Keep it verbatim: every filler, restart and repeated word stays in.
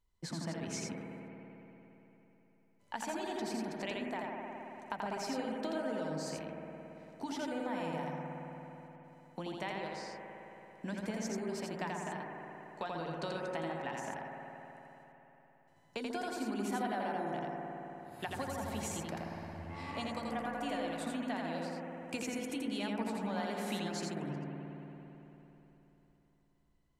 es un servicio. Hacia mil ochocientos treinta apareció el Toro del Once, cuyo lema era: unitarios, no estén seguros en casa cuando el toro está en la plaza. El toro simbolizaba la bravura, la fuerza física, en contrapartida de los unitarios, que se distinguían por sus modales finos y cultos.